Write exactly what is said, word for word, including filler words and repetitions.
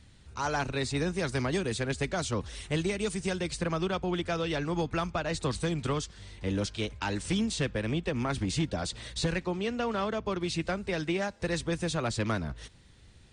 a las residencias de mayores, en este caso. El Diario Oficial de Extremadura ha publicado ya el nuevo plan para estos centros, en los que al fin se permiten más visitas. Se recomienda una hora por visitante al día, tres veces a la semana.